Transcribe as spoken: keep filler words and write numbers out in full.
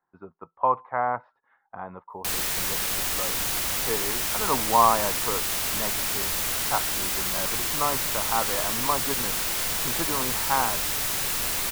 of the podcast, and of course they can listen to both too. I don't know why I put negative categories in there, but it's nice to have it, and my goodness, considering we had